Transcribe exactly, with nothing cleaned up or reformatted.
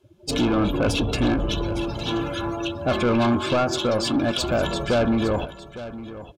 Mosquito infested tent. After a long flat spell, some expats dragged me to a